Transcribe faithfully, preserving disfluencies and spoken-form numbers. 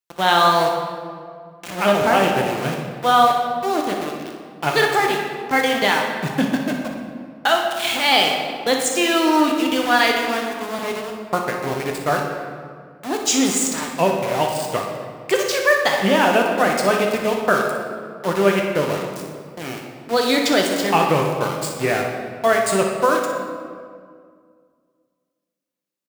Well... I don't party anyway. Well, we'll do it. I'm gonna party. Party him down. Okay, let's do... You do one, I do one, you do one, I do one. Perfect. Want me to start? I want you to start. Okay, I'll start. Because it's your birthday. Yeah, that's right. So I get to go first. Or do I get to go last? Hmm. Well, your choice. It's your I'll birthday. go first, yeah. Alright, so the first